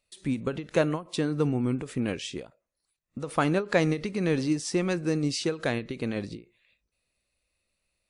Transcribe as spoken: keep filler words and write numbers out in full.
speed, but it cannot change the moment of inertia. The final kinetic energy is same as the initial kinetic energy.